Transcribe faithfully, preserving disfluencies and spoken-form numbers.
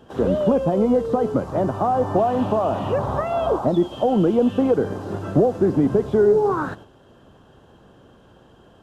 And cliff-hanging excitement and high-flying fun. You're free! And it's only in theaters. Walt Disney Pictures. Wow.